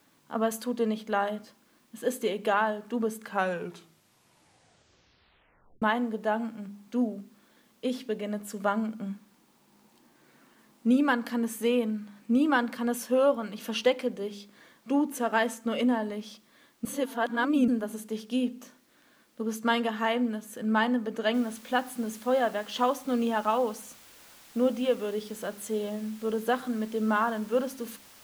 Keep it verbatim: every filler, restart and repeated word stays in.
Aber es tut dir nicht leid. Es ist dir egal, du bist kalt. Meinen Gedanken, du, ich beginne zu wanken. Niemand kann es sehen, niemand kann es hören, ich verstecke dich, du zerreißt nur innerlich. Dass es dich gibt. Du bist mein Geheimnis, in meinem Bedrängnis platzendes Feuerwerk, schaust nur nie heraus. Nur dir würde ich es erzählen, würde Sachen mit dem malen, würdest du